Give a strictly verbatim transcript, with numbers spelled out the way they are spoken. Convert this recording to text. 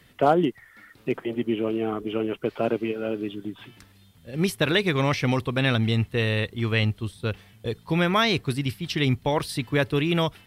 dettagli e quindi bisogna, bisogna aspettare per dare dei giudizi. Eh, mister, lei che conosce molto bene l'ambiente Juventus, eh, come mai è così difficile imporsi qui a Torino